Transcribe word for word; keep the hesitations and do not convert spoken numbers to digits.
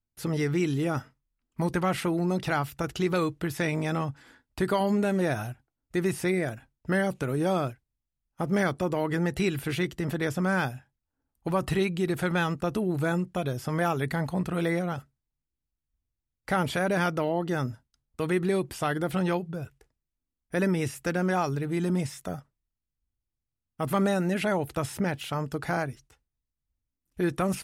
som ger vilja, motivation och kraft att kliva upp ur sängen och tycka om den vi är, det vi ser, möter och gör. Att möta dagen med tillförsikt inför det som är. Och vara trygg i det förväntat oväntade som vi aldrig kan kontrollera. Kanske är det här dagen då vi blir uppsagda från jobbet. Eller mister den vi aldrig ville mista. Att vara människa är ofta smärtsamt och kargt. Utan